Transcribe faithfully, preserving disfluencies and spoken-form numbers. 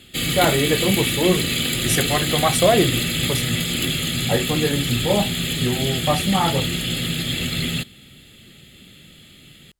Cara, ele é tão gostoso que você pode tomar só ele. Tipo assim. Aí quando ele entra em pó, eu faço uma água.